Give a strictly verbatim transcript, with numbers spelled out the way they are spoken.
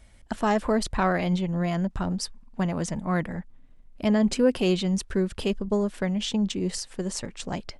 A five horsepower engine ran the pumps when it was in order, and on two occasions proved capable of furnishing juice for the Searchlight.